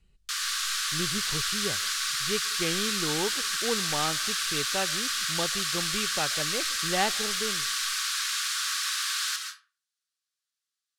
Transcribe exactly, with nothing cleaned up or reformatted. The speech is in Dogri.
मिगी खुशी ऐ जे केईं लोक हून मानसिक सेह्ता गी मती गंभीरता कन्नै लै करदे न।